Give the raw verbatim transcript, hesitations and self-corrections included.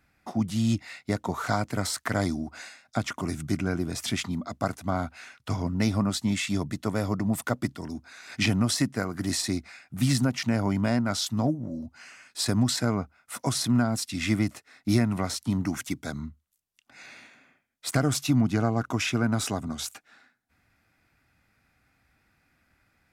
Chudí jako chátra z krajů, ačkoliv bydleli ve střešním apartmá toho nejhonosnějšího bytového domu v Kapitolu, že nositel kdysi význačného jména Snowů se musel v osmnácti živit jen vlastním důvtipem. Starosti mu dělala košile na slavnost.